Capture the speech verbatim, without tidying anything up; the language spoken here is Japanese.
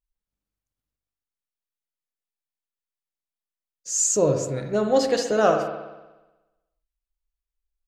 そうですね。でももしかしたら